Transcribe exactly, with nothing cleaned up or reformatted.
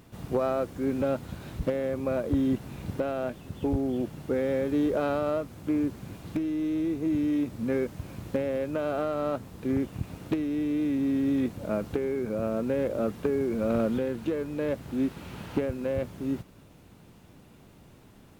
wa kuna hemai ta u peri atu di ne ena atu di atu ane atu ane jene jene